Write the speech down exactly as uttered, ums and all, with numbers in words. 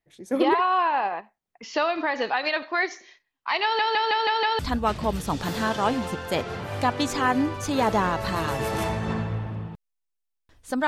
actually so yeah so impressive I mean of course I know no no no no no ธันวาคมสองพันห้าร้อยหกสิบเจ็ดกับดิฉันชยาดาพาว